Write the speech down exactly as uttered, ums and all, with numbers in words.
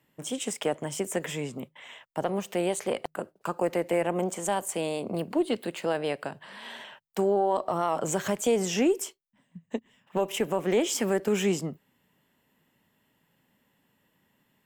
романтически относиться к жизни. Потому что если какой-то этой романтизации не будет у человека, то а, захотеть жить, вообще вовлечься в эту жизнь